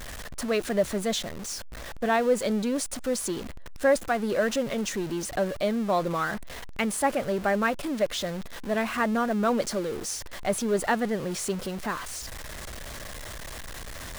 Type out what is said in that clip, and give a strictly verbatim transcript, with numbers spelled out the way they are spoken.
to wait for the physicians, but I was induced to proceed, first by the urgent entreaties of M. Valdemar, and secondly by my conviction that I had not a moment to lose, as he was evidently sinking fast.